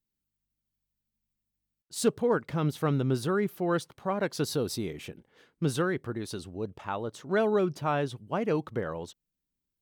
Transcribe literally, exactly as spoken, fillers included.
Support comes from the Missouri Forest Products Association. Missouri produces wood pallets, railroad ties, white oak barrels,